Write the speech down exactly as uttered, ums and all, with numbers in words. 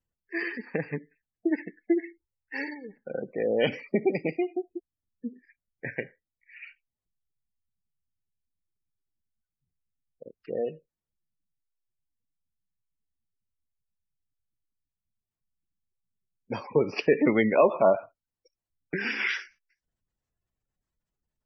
Ok. Ok. Đầu xe mình ốc hả?